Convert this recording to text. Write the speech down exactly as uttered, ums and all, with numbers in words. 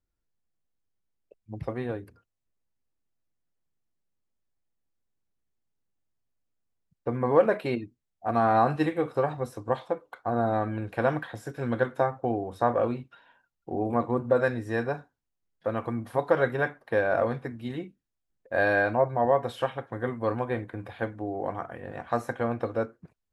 طبيعي. طب ما بقول لك ايه، انا عندي ليك اقتراح بس براحتك. انا من كلامك حسيت المجال بتاعكو صعب قوي ومجهود بدني زياده، فانا كنت بفكر اجيلك آه، او انت تجيلي، آه، نقعد مع بعض اشرح لك مجال البرمجه، يمكن تحبه. وانا يعني حاسك لو انت بدات